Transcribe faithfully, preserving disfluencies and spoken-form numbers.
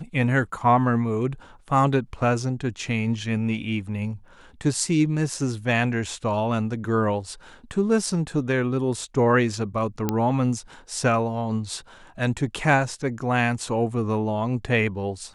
in her calmer mood, found it pleasant to change in the evening, to see Missus van der Staal and the girls, to listen to their little stories about the Roman salons, and to cast a glance over the long tables.